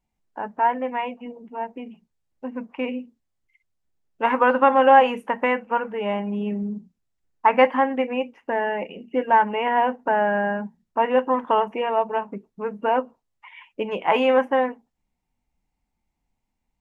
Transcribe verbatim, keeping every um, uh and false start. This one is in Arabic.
اتعلم عادي وتبعتلي. اوكي. الواحد برضه فاهمة اللي هو يستفاد برضه يعني، حاجات هاند ميد فانتي اللي عاملاها ف تقعدي مثلا خلاصيها بقى براحتك بالظبط. يعني اي مثلا.